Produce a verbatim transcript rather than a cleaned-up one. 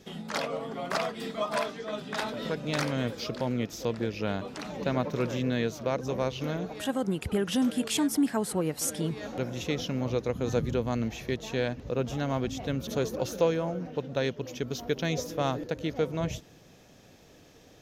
Pragniemy przypomnieć sobie, że temat rodziny jest bardzo ważny. Przewodnik pielgrzymki ksiądz Michał Słojewski. W dzisiejszym może trochę zawirowanym świecie rodzina ma być tym, co jest ostoją, daje poczucie bezpieczeństwa, takiej pewności.